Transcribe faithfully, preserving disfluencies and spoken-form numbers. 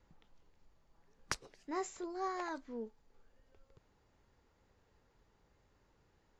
На славу!